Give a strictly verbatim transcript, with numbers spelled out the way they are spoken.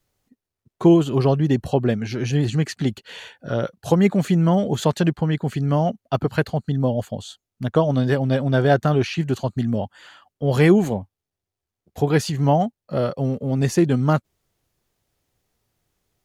cause aujourd'hui des problèmes. Je, je, je m'explique. Euh, premier confinement, au sortir du premier confinement, à peu près trente mille morts en France. D'accord ? On, avait, on, a, on avait atteint le chiffre de trente mille morts. On réouvre progressivement, euh, on, on essaye de maintenir